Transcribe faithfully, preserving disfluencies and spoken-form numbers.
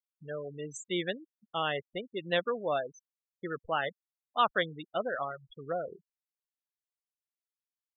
"No, Miss Stevens, I think it never was," he replied, offering the other arm to Rose.